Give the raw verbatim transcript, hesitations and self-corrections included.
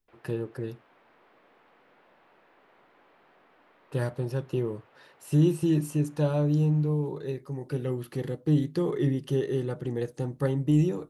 Ok, ok. Queda pensativo. Sí, sí, sí estaba viendo, eh, como que lo busqué rapidito y vi que eh, la primera está en Prime Video